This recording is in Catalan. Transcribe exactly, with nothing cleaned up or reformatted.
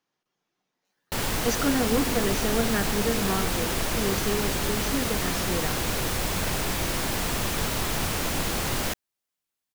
És conegut per les seves natures mortes i les seves peces de cacera.